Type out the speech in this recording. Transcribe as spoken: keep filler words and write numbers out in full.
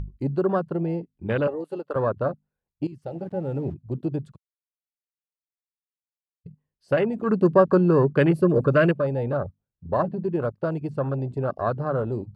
ఇద్దరు మాత్రమే నెల రోజుల తర్వాత ఈ సంఘటనను గుర్తు తెచ్చుకు సైనికుడు తుపాకుల్లో కనీసం ఒకదానిపైనైనా బాధితుడి రక్తానికి సంబంధించిన ఆధారాలు